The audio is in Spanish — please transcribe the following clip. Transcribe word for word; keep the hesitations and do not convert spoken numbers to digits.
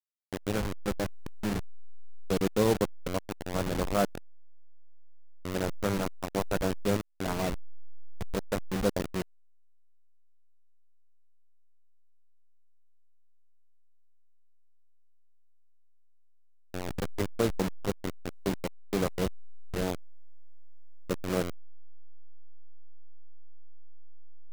menos sobre todo porque conocen como Banda Los Gatos, donde lanzaron una famosa canción, La Banda, puesta junto conmigo. Fue como